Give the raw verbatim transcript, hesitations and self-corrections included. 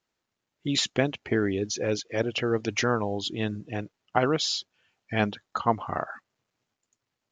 He spent periods as editor of the journals in an "Iris" and "Comhar".